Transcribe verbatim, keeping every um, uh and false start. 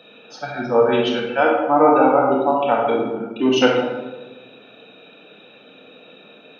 اسم هزاره شرکت مرا دعوت به کار کرده بود که به شرکت